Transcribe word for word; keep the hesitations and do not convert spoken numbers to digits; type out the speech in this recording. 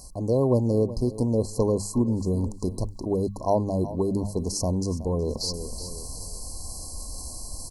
And there, when they had taken their fill of food and drink, they kept awake all night waiting for the sons of Boreas.